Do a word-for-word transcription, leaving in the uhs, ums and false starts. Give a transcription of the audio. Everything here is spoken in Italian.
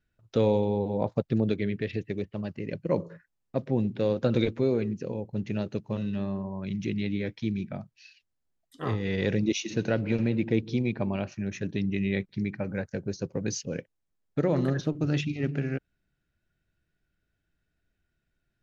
fatto- ha fatto in modo che mi piacesse questa materia, però appunto, tanto che poi ho, inizi- ho continuato con eh, ingegneria chimica. Ah, E ero indeciso tra biomedica e chimica, ma alla fine ho scelto ingegneria chimica grazie a questo professore. Però ok. non so cosa scegliere per